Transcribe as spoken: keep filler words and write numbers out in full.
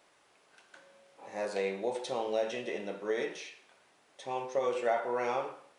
It has a Wolf Tone Legend in the bridge, Tone Pros wraparound,